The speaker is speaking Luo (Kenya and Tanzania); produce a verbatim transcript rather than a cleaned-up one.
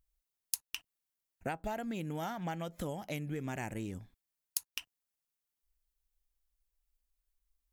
Rapar minwa manotho en dwe mar ariyo.